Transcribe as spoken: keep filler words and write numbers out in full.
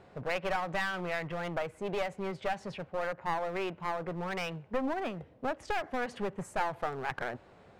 To break it all down, we are joined by C B S News Justice reporter Paula Reed. Paula, good morning. Good morning. Let's start first with the cell phone record.